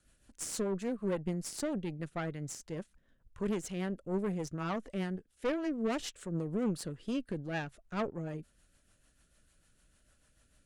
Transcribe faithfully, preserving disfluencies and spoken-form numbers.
The soldier, who had been so dignified and stiff, put his hand over his mouth and fairly rushed from the room so he could laugh outright.